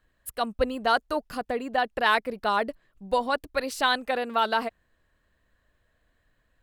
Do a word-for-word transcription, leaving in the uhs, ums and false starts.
ਇਸ ਕੰਪਨੀ ਦਾ ਧੋਖਾਧੜੀ ਦਾ track record ਬਹੁਤ ਪਰੇਸ਼ਾਨ ਕਰਨ ਵਾਲਾ ਹੈ।